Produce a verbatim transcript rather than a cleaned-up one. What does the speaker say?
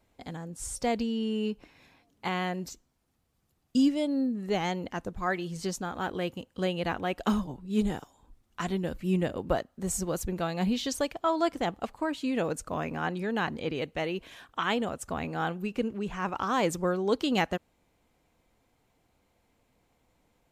and unsteady. And even then at the party, he's just not like laying, laying it out like, oh, you know, I don't know if you know, but this is what's been going on. He's just like, oh, look at them. Of course you know what's going on. You're not an idiot, Betty. I know what's going on. We can, we have eyes. We're looking at them.